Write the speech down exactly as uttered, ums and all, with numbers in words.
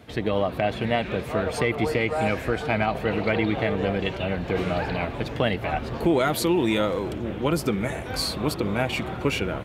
To go a lot faster than that, but for safety's sake, you know, first time out for everybody, we kind of limit it to one hundred thirty miles an hour. It's plenty fast. Cool, absolutely. Uh, what is the max? What's the max you can push it at?